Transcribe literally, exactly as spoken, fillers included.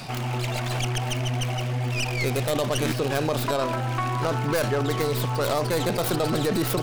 Oke, kita udah pakai stun hammer sekarang. Not bad, you're making. Oke, kita sudah menjadi